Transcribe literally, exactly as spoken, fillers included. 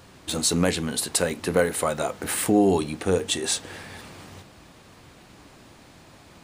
and some measurements to take to verify that before you purchase.